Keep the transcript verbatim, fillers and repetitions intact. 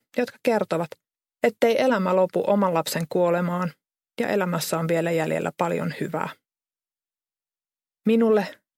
jotka kertovat, ettei elämä lopu oman lapsen kuolemaan ja elämässä on vielä jäljellä paljon hyvää. Minulle